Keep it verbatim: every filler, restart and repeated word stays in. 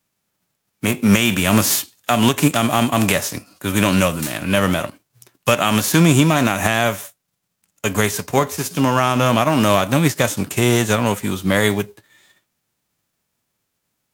Maybe I'm a, I'm looking. I'm I'm, I'm guessing because we don't know the man. I never met him, but I'm assuming he might not have a great support system around him. I don't know. I know he's got some kids. I don't know if he was married with